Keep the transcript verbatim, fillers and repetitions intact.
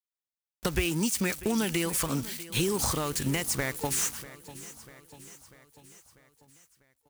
Dan ben je niet meer onderdeel van een heel groot netwerk of